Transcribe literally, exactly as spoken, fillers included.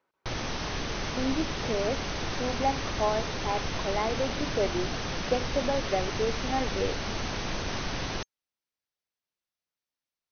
In this case, two black holes had collided to produce detectable gravitational waves.